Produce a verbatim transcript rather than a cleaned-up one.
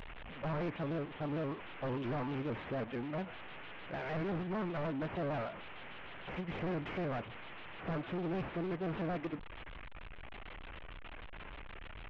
daha iyi tanı, tanıyor olacağımı gösterdiğimden. Yani en azından daha mesela şimdi şöyle bir şey var. Sen şimdi Western'de mesela gidip